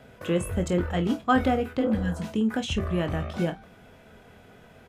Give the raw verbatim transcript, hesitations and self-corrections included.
Actress सजल अली और director Nawazuddin का शुक्रिया अदा किया।